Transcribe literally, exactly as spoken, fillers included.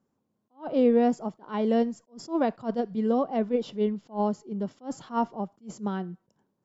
all areas of the islands also recorded below average rainfalls in the first half of this month